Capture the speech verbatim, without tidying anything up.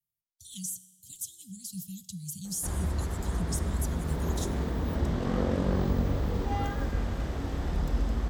Plus, Quince only works with factories that use safe, ethical, and responsible manufacturing.